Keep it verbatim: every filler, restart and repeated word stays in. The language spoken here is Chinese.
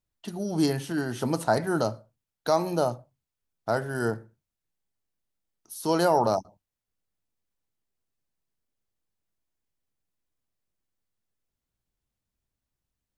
这个物品是什么材质的？钢的还是塑料的？